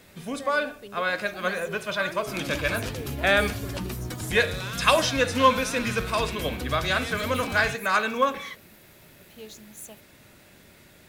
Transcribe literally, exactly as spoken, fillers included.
Fußball, aber er wird es wahrscheinlich trotzdem nicht erkennen. Ähm, wir tauschen jetzt nur ein bisschen diese Pausen rum. Die Varianz, wir haben immer noch drei Signale nur.